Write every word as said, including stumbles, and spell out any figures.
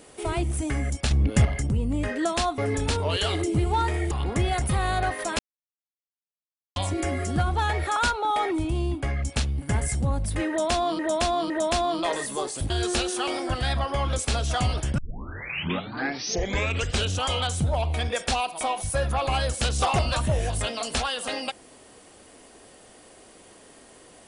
Fighting, we need love. Oh, yeah. We want, we are tired of fighting. Oh. Love and harmony, that's what we want, want, want. Love is working. Session, we never roll this nation. For medication, let's walk in the path of civilization. The forcing and fighting.